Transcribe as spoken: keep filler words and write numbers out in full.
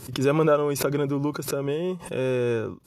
Se quiser mandar no Instagram do Lucas também, é